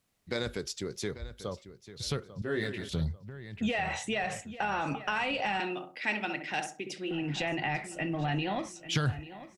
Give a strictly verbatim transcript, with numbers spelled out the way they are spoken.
benefits to it too. Benefits so, to it too. So, so very, very interesting. interesting. Very interesting. Yes, yes. Um, I am kind of on the cusp between Gen X and millennials. Sure.